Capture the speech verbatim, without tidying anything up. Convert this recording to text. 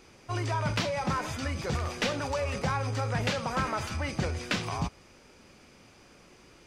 Only got a pair of my sneakers. Wonder where he got them, cause I hit him behind my speakers.